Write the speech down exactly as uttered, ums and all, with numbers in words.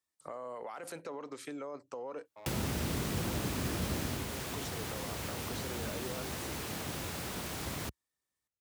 اه وعارف انت برضو في اللي هو الطوارئ كشري طبعا، فاهم كشري اي وقت.